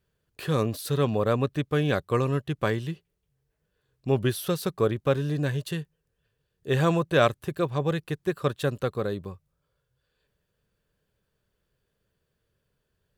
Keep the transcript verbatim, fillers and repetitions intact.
ମୁଖ୍ୟ ଅଂଶର ମରାମତି ପାଇଁ ଆକଳନଟି ପାଇଲି, ମୁଁ ବିଶ୍ୱାସ କରିପାରିଲି ନାହିଁ ଯେ ଏହା ମୋତେ ଆର୍ଥିକ ଭାବରେ କେତେ ଖର୍ଚ୍ଚାନ୍ତ କରାଇବ।